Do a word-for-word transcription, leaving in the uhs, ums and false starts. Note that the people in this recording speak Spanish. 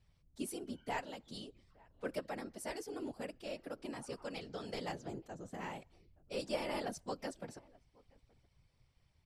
quise invitarla aquí porque para empezar es una mujer que creo que nació con el don de las ventas. O sea, ella era de las pocas personas